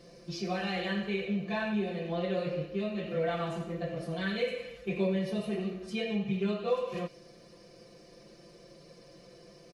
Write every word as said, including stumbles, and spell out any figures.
y llevar adelante un cambio en el modelo de gestión del programa de asistentes personales, que comenzó siendo un piloto, pero